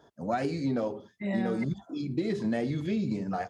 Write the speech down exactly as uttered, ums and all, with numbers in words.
And why you, you know, yeah. you know, you eat this and now you vegan. Like,